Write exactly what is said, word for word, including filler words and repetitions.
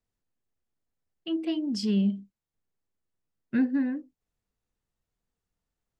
Entendi. Uhum.